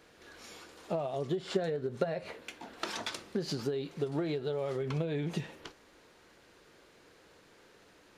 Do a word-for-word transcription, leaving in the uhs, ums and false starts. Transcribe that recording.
Oh, I'll just show you the back. This is the, the rear that I removed.